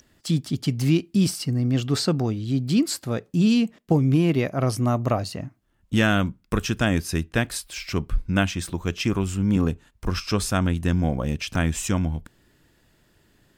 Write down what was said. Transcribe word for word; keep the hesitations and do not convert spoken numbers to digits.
эти две истины между собой, единство і по мірі разнообразия. Я прочитаю цей текст, щоб наші слухачі розуміли, про що саме йде мова. Я читаю з сьомого.